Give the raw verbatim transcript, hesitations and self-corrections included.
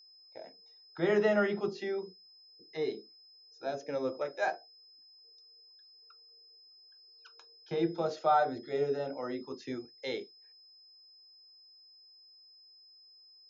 Okay, greater than or equal to eight. So that's going to look like that. K plus five is greater than or equal to eight.